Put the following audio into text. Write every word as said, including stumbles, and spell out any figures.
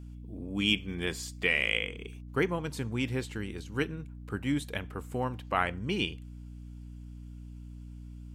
Weedness Day. Great Moments in Weed History is written, produced, and performed by me,